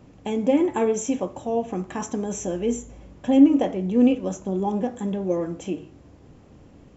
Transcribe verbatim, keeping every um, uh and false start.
and then I received a call from customer service claiming that the unit was no longer under warranty